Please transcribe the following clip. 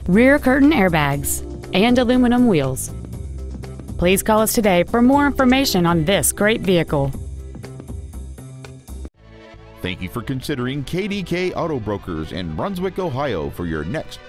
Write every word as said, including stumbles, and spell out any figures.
rear curtain airbags, and aluminum wheels. Please call us today for more information on this great vehicle. Thank you for considering K D K Auto Brokers in Brunswick, Ohio for your next